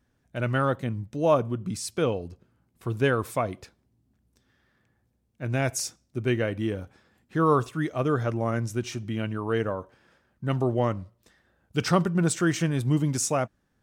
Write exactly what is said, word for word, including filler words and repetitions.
and American blood would be spilled for their fight. And that's the big idea. Here are three other headlines that should be on your radar. Number one, the Trump administration is moving to slap